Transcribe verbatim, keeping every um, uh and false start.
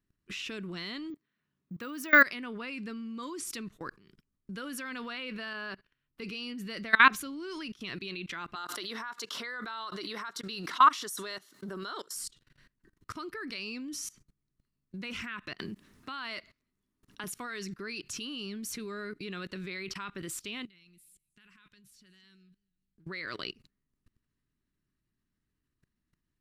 should win, those are in a way the most important. Those are in a way the the games that there absolutely can't be any drop off, that you have to care about, that you have to be cautious with the most. Clunker games, they happen. But as far as great teams who are, you know, at the very top of the standings, that happens to them rarely.